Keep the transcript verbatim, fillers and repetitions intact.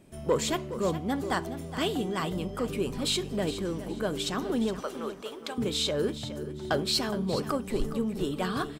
Bộ sách gồm năm tập, tái hiện lại những câu chuyện hết sức đời thường của gần sáu mươi nhân vật nổi tiếng trong lịch sử. Ẩn sau mỗi câu chuyện dung dị đó